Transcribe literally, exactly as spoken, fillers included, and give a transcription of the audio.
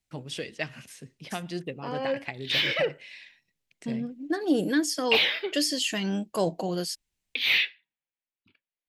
口水这样子，要么就是嘴巴就打开的状态。对、嗯，那你那时候就是选狗狗的时候，